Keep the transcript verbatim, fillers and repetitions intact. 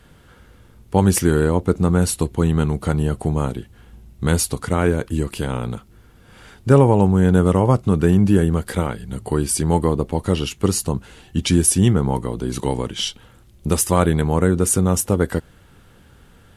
Pomislio je opet na mesto po imenu Kanjakumari, mesto kraja i okeana. Delovalo mu je neverovatno da Indija ima kraj na koji si mogao da pokažeš prstom i čije si ime mogao da izgovoriš, da stvari ne moraju da se nastave kako